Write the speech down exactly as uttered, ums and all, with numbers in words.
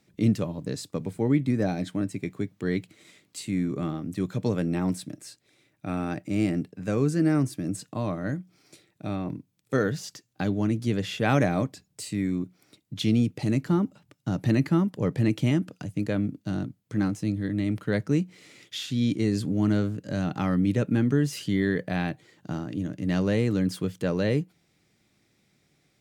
into all this. But before we do that, I just want to take a quick break to um, do a couple of announcements. Uh, and those announcements are, um, first, I want to give a shout out to Ginny Pennicamp, uh, Pennicamp or Pennicamp. I think I'm uh, pronouncing her name correctly. She is one of uh, our meetup members here at, uh, you know, in L A, Learn Swift L A.